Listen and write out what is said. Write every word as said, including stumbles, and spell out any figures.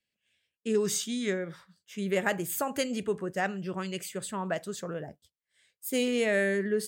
Et aussi, euh, tu y verras des centaines d'hippopotames durant une excursion en bateau sur le lac. C'est euh, le